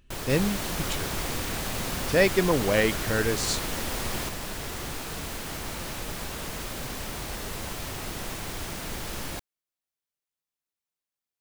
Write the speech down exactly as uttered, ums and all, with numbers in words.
Then to the tree. Take him away, Curtis.